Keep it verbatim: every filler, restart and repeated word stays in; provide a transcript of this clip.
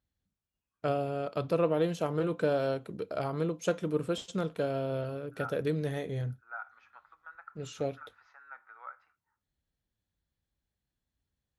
آه، اتدرب عليه، مش هعمله ك ك- اعمله بشكل بروفيشنال ك لا كتقديم نهائي يعني. لا، مش مطلوب منك مش بروفيشنال شرط. في سنك دلوقتي.